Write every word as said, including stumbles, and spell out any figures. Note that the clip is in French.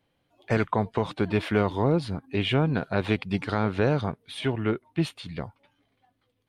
Elle comporte des fleurs roses et jaunes avec des grains verts sur le pistil.